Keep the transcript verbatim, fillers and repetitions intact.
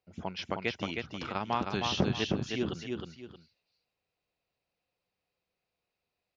von Spaghetti dramatisch reduzieren.